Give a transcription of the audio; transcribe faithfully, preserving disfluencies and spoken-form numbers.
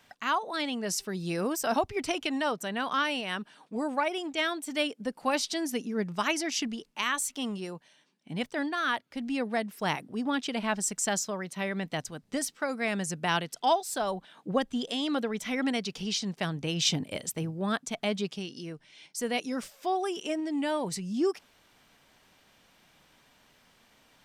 outlining this for you, so I hope you're taking notes. I know I am. We're writing down today the questions that your advisor should be asking you, and if they're not, could be a red flag. We want you to have a successful retirement. That's what this program is about. It's also what the aim of the Retirement Education Foundation is. They want to educate you so that you're fully in the know, so you can